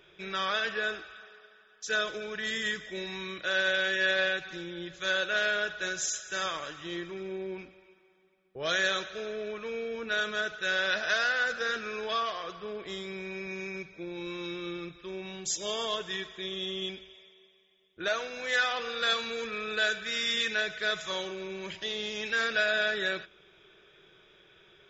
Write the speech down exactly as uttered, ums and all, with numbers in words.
عجل سأريكم آياتي فلا تستعجلون ويقولون متى هذا الوعد إن كنتم صادقين لو يعلم الذين كفروا حين لا يكون